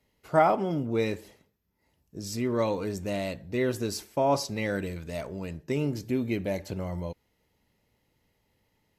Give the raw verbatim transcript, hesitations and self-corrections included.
Problem with Zero is that there's this false narrative that when things do get back to normal,